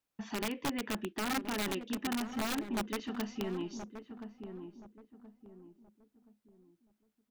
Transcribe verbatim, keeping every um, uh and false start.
Lazarete de capitán para el equipo nacional en tres ocasiones.